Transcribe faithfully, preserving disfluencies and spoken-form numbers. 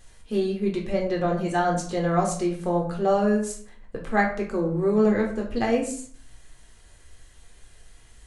He who depended on his aunt's generosity for clothes, the practical ruler of the place.